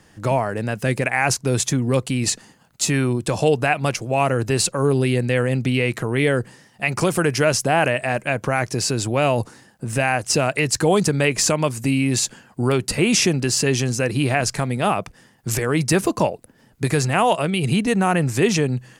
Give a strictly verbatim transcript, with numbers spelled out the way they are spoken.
guard, and that they could ask those two rookies to to hold that much water this early in their N B A career. And Clifford addressed that at, at, at practice as well, that uh, it's going to make some of these rotation decisions that he has coming up very difficult. Because now, I mean, he did not envision